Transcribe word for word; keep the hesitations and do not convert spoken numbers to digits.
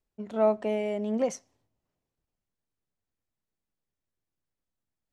Rock en inglés.